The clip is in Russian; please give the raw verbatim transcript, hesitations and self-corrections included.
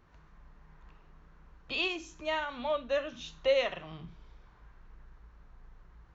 песня morgenshtern